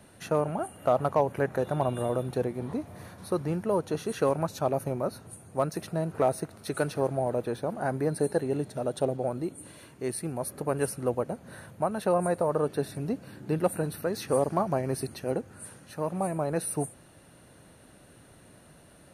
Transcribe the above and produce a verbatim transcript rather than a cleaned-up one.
Shawarma Tarnaka అవుట్లెట్కి అయితే మనం రావడం జరిగింది. సో దీంట్లో వచ్చేసి షవర్మాస్ చాలా famous. One sixty nine classic chicken shawarma order చేసాం. అంబియన్స్ అయితే రియల్లీ చాలా చాలా బాగుంది. ఏసీ మస్తు పనిచేస్తుంది లోపల. మన షవర్మా అయితే ఆర్డర్ వచ్చేసింది. దీంట్లో ఫ్రెంచ్ ఫ్రైస్, షవర్మా, మైనస్ ఇచ్చాడు. Shawarma minus soup